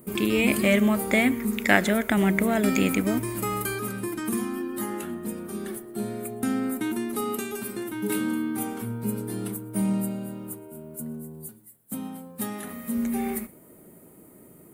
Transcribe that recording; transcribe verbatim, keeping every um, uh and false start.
দিয়ে এর মধ্যে গাজর টমেটো আলু দিয়ে দিব।